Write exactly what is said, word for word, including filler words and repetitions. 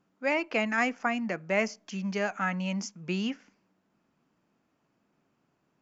Where can I find the best ginger onions beef?